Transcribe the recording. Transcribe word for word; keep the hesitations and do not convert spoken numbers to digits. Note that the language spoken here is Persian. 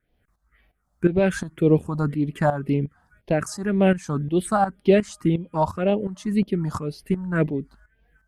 ببخشید تو رو خدا دیر کردیم. تقصیر من شد. دو ساعت گشتیم. آخرم اون چیزی که میخواستیم نبود.